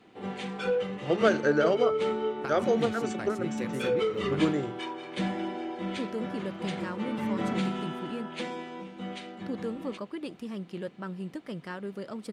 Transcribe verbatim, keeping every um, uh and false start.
هم اللي هم Tạo Đó, không, nó sụp nó xem xe buýt nội Buni. Thủ tướng kỷ luật cảnh cáo nguyên phó chủ tịch tỉnh Phú Yên. Thủ tướng vừa có quyết định thi hành kỷ luật bằng hình thức cảnh cáo đối với ông Trần